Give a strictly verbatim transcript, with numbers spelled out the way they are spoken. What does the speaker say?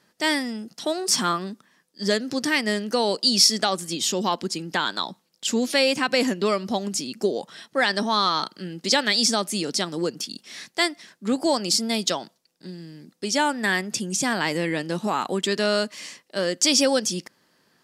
但通常人不太能够意识到自己说话不经大脑，除非他被很多人抨击过，不然的话嗯，比较难意识到自己有这样的问题。但如果你是那种嗯比较难停下来的人的话，我觉得呃这些问题